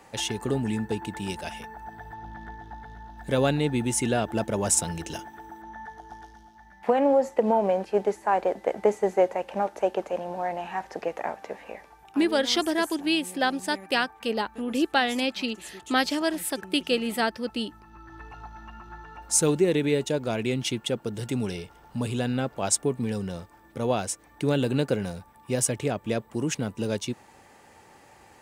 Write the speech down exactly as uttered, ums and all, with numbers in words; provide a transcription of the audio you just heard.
शेकडो मुलींपैकी ती एक आहे. रवानने बीबीसीला आपला प्रवास सांगितला. When was the moment you decided that this is it, I cannot take it anymore and I have to get out of here? मी वर्षभरापूर्वी इस्लामचा त्याग केला. रूढी पाळण्याची माझ्यावर सक्ती केली जात होती. सौदी अरेबियाच्या गार्डियनशिपच्या पद्धतीमुळे महिलांना पासपोर्ट मिळवणं, प्रवास किंवा लग्न करणं यासाठी आपल्या पुरुष नातलगाची